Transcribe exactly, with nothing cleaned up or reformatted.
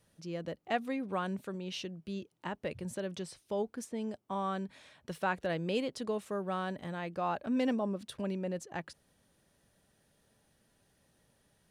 idea that every run for me should be epic instead of just focusing on the fact that I made it to go for a run and I got a minimum of twenty minutes extra.